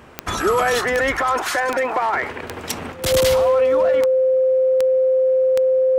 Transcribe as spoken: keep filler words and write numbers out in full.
U A V recon standing by. Our U A V